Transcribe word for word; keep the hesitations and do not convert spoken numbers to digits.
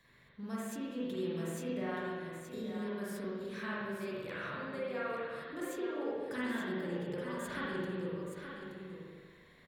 ꯃꯁꯤꯒꯤ ꯒꯦꯝ ꯑꯁꯤꯗ ꯏ ꯑꯃꯁꯨꯡ ꯏꯍꯥꯟꯕꯁꯦ ꯌꯥꯝꯅ ꯌꯥꯎꯏ꯫ ꯃꯁꯤꯕꯨ ꯀꯅꯥꯅ ꯀꯔꯤꯒꯤꯗꯃꯛ ꯁꯥꯟꯅꯗꯣꯏꯅꯣ?